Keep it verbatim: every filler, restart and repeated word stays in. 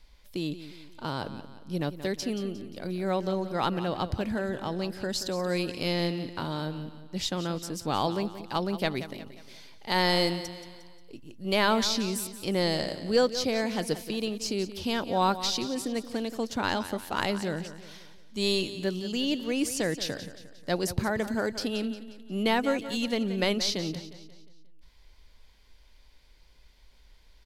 the um, you know thirteen-year-old little girl. I'm gonna I'll put her I'll link her story in um, the show notes as well. I'll link I'll link everything. And now she's in a wheelchair, has a feeding tube, can't walk. She was in the clinical trial for Pfizer. The the lead researcher that was part of her team never even mentioned